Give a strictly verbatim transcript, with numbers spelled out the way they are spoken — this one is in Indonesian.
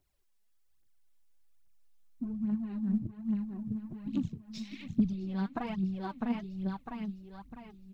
Jadi lapar ya, jadi lapar ya, jadi lapar ya, jadi lapar ya.